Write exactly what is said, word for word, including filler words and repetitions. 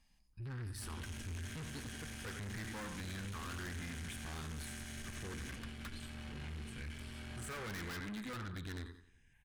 Nice. Like when people are being hungry, he responds accordingly. So anyway, when you go to the beginning